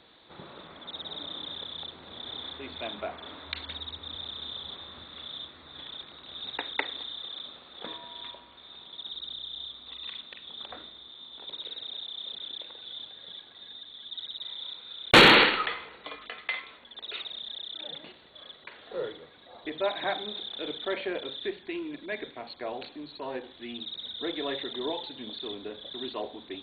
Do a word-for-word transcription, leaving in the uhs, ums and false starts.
Please stand back. Very good. If that happened at a pressure of fifteen megapascals inside the regulator of your oxygen cylinder, the result would be